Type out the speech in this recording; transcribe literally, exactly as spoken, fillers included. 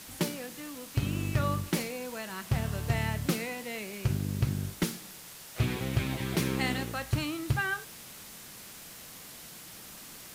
Say I do will be okay when I have a bad headache. And if I change my